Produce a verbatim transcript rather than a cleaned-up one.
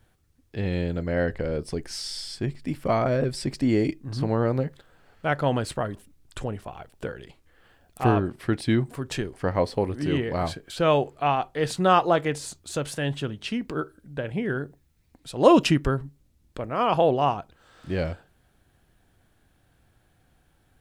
In America, it's like sixty-five, sixty-eight, mm-hmm. somewhere around there. Back home, it's probably twenty-five, thirty. For um, for two? For two. For a household of two. Yeah. Wow. So uh, it's not like it's substantially cheaper than here. It's a little cheaper, but not a whole lot. Yeah.